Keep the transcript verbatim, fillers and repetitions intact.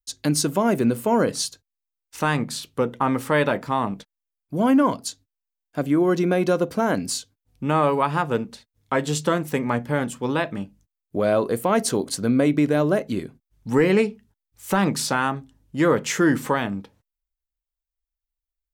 and survive in the forest. Thanks, but I'm afraid I can't. Why not? Have you already made other plans? No, I haven't. I just don't think my parents will let me. Well, if I talk to them, maybe they'll let you. Really? Thanks, Sam. You're a true friend.